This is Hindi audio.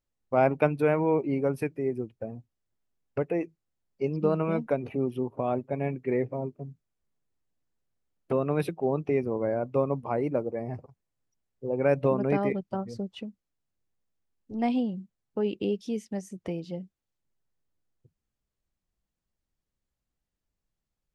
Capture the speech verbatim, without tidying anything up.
फाल्कन जो है वो ईगल से तेज उड़ता है। बट इन ठीक दोनों में है। कंफ्यूज हूँ, फाल्कन एंड ग्रे फाल्कन। दोनों में से कौन तेज होगा यार, दोनों भाई लग रहे हैं। लग रहा है दोनों ही बताओ तेज बताओ होंगे। सोचो। नहीं, कोई एक ही इसमें से तेज है।